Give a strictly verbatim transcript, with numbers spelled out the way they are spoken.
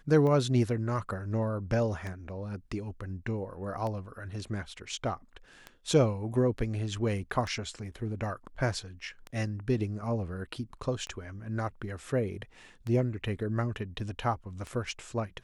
There was neither knocker nor bell-handle at the open door where Oliver and his master stopped, so, groping his way cautiously through the dark passage, and bidding Oliver keep close to him and not be afraid, the undertaker mounted to the top of the first flight